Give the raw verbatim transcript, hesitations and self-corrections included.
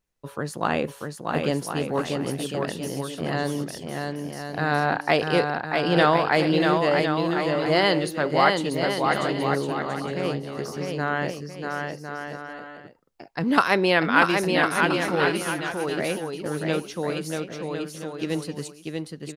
for his life, for his life against life, the abortion issue, and and uh, I, it, I, you know, I, I knew know, that I knew I knew then just by watching this, watching, watching, okay, this is not, this is not, not. I'm not. I mean, I'm obviously not out of choice, right? There was no choice, no choice given to this, given to this